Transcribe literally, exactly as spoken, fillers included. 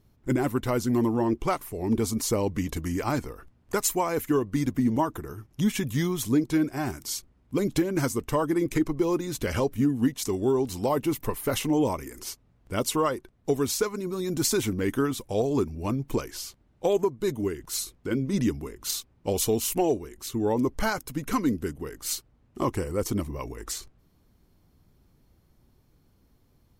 And advertising on the wrong platform doesn't sell B two B either. That's why if you're a B two B marketer, you should use LinkedIn ads. LinkedIn has the targeting capabilities to help you reach the world's largest professional audience. That's right. Over seventy million decision makers all in one place. All the big wigs, then medium wigs. Also small wigs who are on the path to becoming big wigs. Okay, that's enough about wigs.